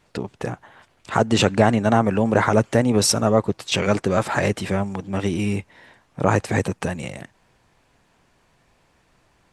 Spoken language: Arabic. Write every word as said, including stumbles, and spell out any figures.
وبتاع. حد شجعني ان انا اعمل لهم رحلات تاني، بس انا بقى كنت اتشغلت بقى في حياتي، فاهم، ودماغي ايه، راحت في حتة تانية يعني.